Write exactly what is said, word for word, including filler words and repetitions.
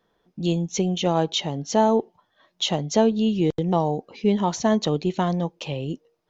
現正在長洲長洲醫院路勸學生早啲返屋企